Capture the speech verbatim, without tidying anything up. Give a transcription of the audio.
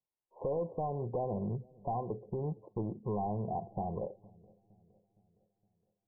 Sir John Denham found the King's fleet lying at Sandwich.